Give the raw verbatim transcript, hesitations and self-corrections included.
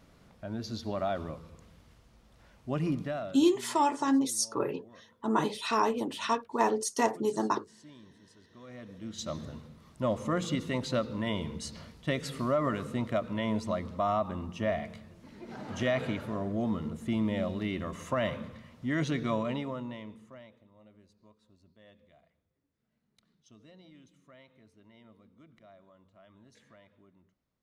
Un ffordd annisgwyl, a mae rhai yn rhagweld defnydd y map. No, first he thinks up names. Takes forever to think up names like Bob and Jack. Jackie for a woman, the female lead, or Frank. Years ago, anyone named Frank in one of his books was a bad guy. So then he used Frank as the name of a good guy one time, and this Frank wouldn't